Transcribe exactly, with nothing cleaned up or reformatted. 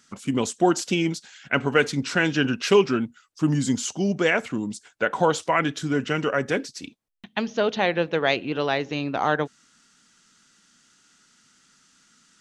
female sports teams, and preventing transgender children from using school bathrooms that corresponded to their gender identity. I'm so tired of the right utilizing the art of